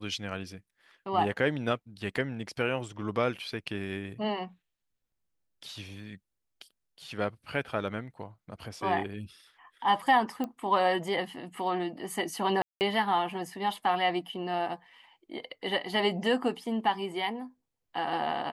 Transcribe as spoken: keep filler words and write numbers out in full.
de généraliser. Mais il y a Ouais. quand même une, imp- il y a quand même une expérience globale, tu sais, qui est, Hmm. qui, qui va à peu près être à la même, quoi. Après, Ouais. c'est... Après, un truc pour, euh, dire- pour le, c'est sur une note légère, hein, je me souviens, je parlais avec une, euh, j'a- j'avais deux copines parisiennes. euh,